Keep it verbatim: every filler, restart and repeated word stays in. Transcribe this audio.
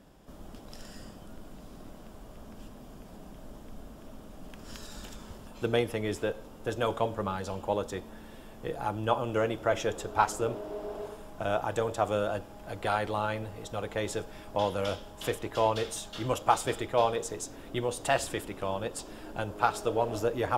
The main thing is that there's no compromise on quality. I'm not under any pressure to pass them. Uh, I don't have a, a, a guideline. It's not a case of, oh, there are fifty cornets, you must pass fifty cornets. It's, you must test fifty cornets and pass the ones that you're happy